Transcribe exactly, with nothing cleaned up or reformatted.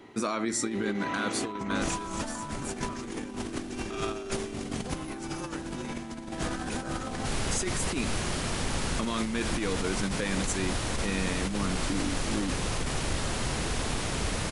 has obviously been absolutely massive since coming in. Uh, he is currently sixteenth among midfielders in fantasy in one, two, three.